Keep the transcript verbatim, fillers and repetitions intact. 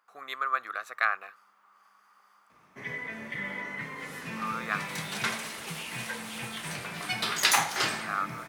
พรุ่งนี้มันวันหยุดราชการนะเออยังเช้าด้วย